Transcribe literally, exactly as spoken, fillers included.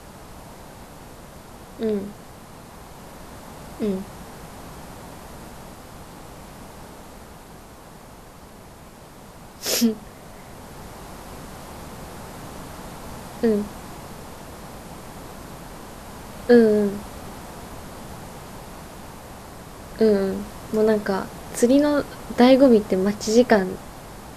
うんうんうんうんうんうんうん。もうなんか釣りの醍醐味って待ち時間